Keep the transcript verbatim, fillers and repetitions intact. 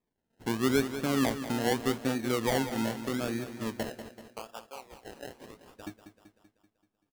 Les élections marquent une reconnaissance globale du nationalisme.